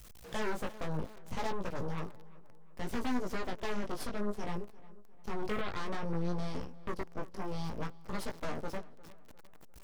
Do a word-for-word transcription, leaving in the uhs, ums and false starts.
가까이 있었던 사람들은요, 그 세상에서 제일 가까이 하기 싫은 사람, 정도를 안 한 노인의 고집 고통에 막 그러셨대요. 그죠?